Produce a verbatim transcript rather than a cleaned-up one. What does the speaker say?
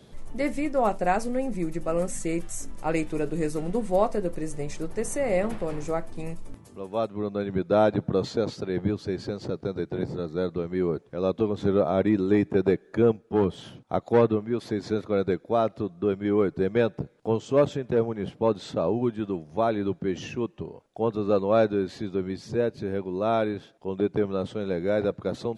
Devido ao atraso no envio de balancetes, a leitura do resumo do voto é do presidente do T C E, Antônio Joaquim. Aprovado por unanimidade, processo três mil seiscentos e setenta e três traço zero dois mil e oito. Relator conselheiro Ari Leite de Campos. Acordo mil seiscentos e quarenta e quatro traço dois mil e oito. Ementa. Consórcio Intermunicipal de Saúde do Vale do Peixoto. Contas anuais do exercício dois mil e sete, regulares, com determinações legais de aplicação